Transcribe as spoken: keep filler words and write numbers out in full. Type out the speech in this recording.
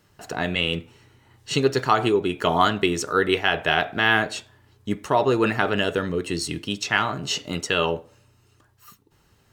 I mean, Shingo Takagi will be gone, but he's already had that match. You probably wouldn't have another Mochizuki challenge until